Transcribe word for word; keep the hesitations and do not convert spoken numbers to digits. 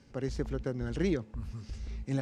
parece flotando en el río. Uh-huh.